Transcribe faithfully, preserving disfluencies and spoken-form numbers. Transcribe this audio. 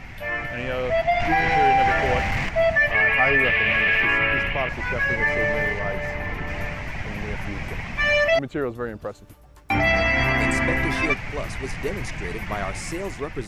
And, you know, if you're another court, I highly recommend it. This, this product is definitely going to save many lives in the near future. The material is very impressive. Inspector Shield Plus was demonstrated by our sales representative.